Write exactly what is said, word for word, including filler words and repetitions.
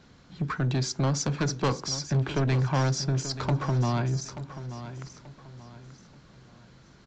He produced most of his books, including Horace's Compromise.